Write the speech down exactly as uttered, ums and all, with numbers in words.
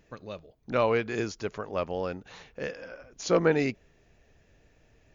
different level. No, it is different level. And uh, so many